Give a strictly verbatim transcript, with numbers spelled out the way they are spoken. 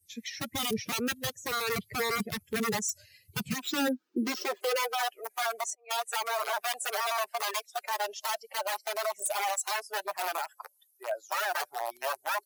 Schütteln und Schlamm mitwechseln. Und ich kümmere mich auch darum, dass die Kapsel ein bisschen schöner wird und vor allem ein bisschen geltsamer. Und auch wenn es dann immer von Elektrika oder Statiker reicht, dann will ich es einmal das Haus oder die Halle nachguckt. Ja, soll ja doch mal mehr Wort